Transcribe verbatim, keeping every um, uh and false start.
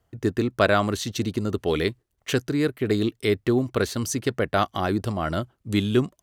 സാഹിത്യത്തിൽ പരാമർശിച്ചിരിക്കുന്നതുപോലെ, ക്ഷത്രിയർക്കിടയിൽ ഏറ്റവും പ്രശംസിക്കപ്പെട്ട ആയുധമാണ് വില്ലും